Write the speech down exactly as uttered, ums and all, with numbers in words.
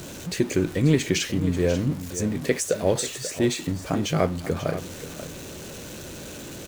Titel Englisch geschrieben werden, sind die Texte ausschließlich in Panjabi gehalten.